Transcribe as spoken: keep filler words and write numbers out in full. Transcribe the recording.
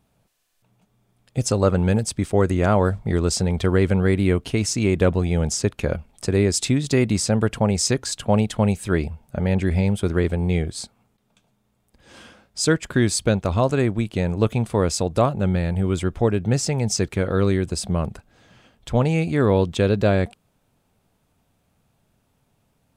It's eleven minutes before the hour. You're listening to Raven Radio K C A W in Sitka. Today is Tuesday, December twenty-sixth, twenty twenty-three. I'm Andrew Hames with Raven News. Search crews spent the holiday weekend looking for a Soldotna man who was reported missing in Sitka earlier this month. twenty-eight-year-old Jedediah